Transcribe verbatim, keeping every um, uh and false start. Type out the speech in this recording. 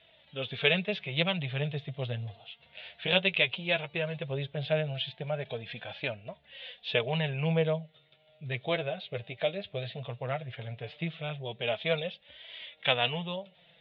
dos diferentes que llevan diferentes tipos de nudos. Fíjate que aquí ya rápidamente podéis pensar en un sistema de codificación, ¿no? Según el número de cuerdas verticales puedes incorporar diferentes cifras u operaciones. Cada nudo